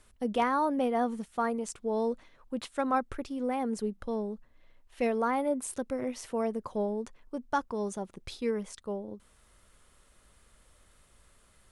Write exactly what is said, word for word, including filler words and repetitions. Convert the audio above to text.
A gown made of the finest wool, which from our pretty lambs we pull. Fair lined slippers for the cold, with buckles of the purest gold.